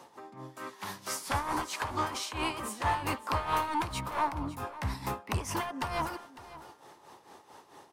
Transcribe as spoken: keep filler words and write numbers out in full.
Сонечко блищить за віконечком після довгих